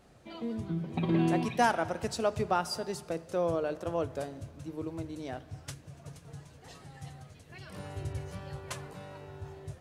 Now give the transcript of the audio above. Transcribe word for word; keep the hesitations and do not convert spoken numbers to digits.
La chitarra, perché ce l'ho più bassa rispetto all'altra volta, di volume lineare.